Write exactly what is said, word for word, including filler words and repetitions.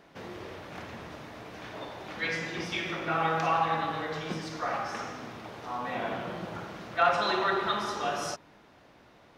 Grace and peace to you from God our Father and the Lord Jesus Christ. Amen. God's holy word comes to us